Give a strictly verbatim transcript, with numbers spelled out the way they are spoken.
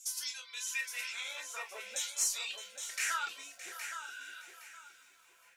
Freedom is in the hands of a lazy copy.